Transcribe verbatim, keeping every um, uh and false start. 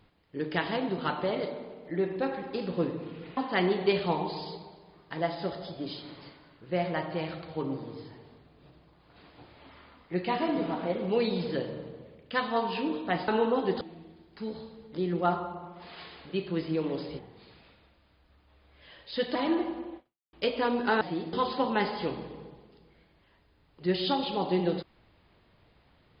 Le carême nous rappelle le peuple hébreu, trente années d'errance à la sortie d'Égypte, vers la terre promise. Le carême nous rappelle Moïse, quarante jours passent un moment de temps pour les lois déposées au Mont Sinaï. Ce thème est un, un transformation, de changement de notre